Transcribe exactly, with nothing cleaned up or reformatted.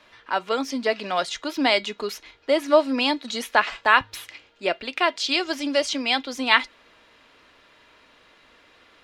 avanço em diagnósticos médicos, desenvolvimento de startups e aplicativos e investimentos em arte